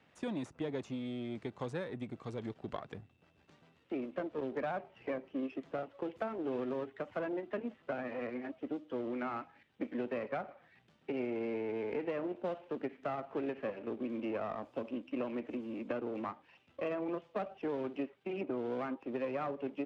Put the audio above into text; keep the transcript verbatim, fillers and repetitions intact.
E spiegaci che cos'è e di che cosa vi occupate. Sì, intanto grazie a chi ci sta ascoltando. Lo Scaffale Ambientalista è innanzitutto una biblioteca e, ed è un posto che sta a Colleferro, quindi a pochi chilometri da Roma. È uno spazio gestito, anzi direi autogestito,